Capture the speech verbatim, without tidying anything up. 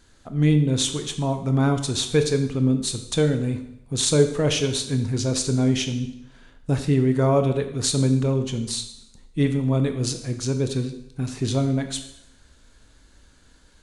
That meanness which marked them out as fit implements of tyranny was so precious in his estimation that he regarded it with some indulgence, even when it was exhibited at his own expense.